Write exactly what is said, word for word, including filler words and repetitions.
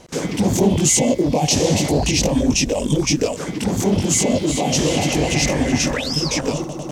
Trovando o som, o batidão que conquista a multidão, multidão. Trovando o som, o batidão que conquista a multidão, multidão.